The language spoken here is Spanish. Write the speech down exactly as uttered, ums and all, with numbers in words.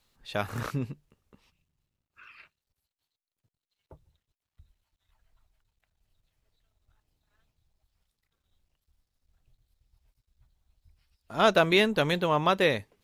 Ya. Ah, también, también toman mate.